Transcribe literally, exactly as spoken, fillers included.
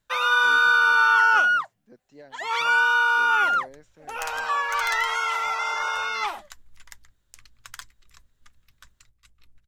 De Tianjin, del noroeste.